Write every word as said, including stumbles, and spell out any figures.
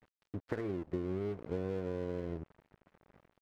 si crede eh,